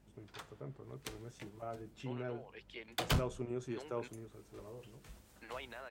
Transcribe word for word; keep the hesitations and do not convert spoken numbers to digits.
pues no importa tanto, ¿no? El problema es si va de China no, no, es que a Estados Unidos y de Estados Unidos a El Salvador, ¿no? No hay nada